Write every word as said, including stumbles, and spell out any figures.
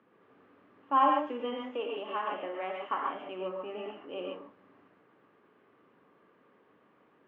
Five students stayed behind at the rest hut as they were feeling ill.